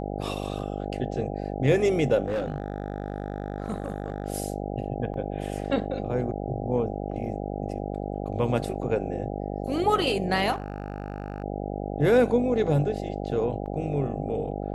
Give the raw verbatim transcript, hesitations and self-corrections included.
아, 결정 면입니다, 면. 아이고 뭐 이게 금방 맞출 것 같네. 국물이 있나요? 예, 국물이 반드시 있죠. 국물 뭐